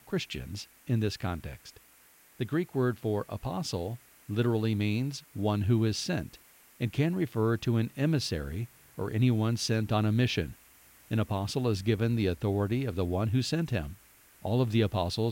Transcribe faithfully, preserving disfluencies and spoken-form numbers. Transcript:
Christians in this context. The Greek word for apostle literally means one who is sent, and can refer to an emissary or anyone sent on a mission. An apostle is given the authority of the one who sent him. All of the apostles